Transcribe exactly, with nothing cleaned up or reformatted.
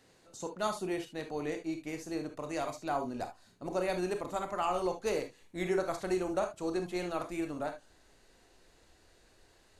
സ്വപ്ന സുരേഷിനെ പോലെ ഈ കേസിലെ ഒരു പ്രതി അറസ്റ്റിലാവുന്നില്ല. നമുക്കറിയാം ഇതിലെ പ്രധാനപ്പെട്ട ആളുകളൊക്കെ ഇ ഡിയുടെ കസ്റ്റഡിയിലുണ്ട്, ചോദ്യം ചെയ്യൽ നടത്തിയിരുന്നുണ്ട്.